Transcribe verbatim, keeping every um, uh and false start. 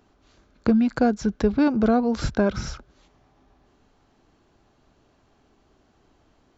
камикадзе тв бравл старс